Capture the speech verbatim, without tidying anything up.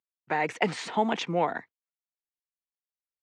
bags, and so much more.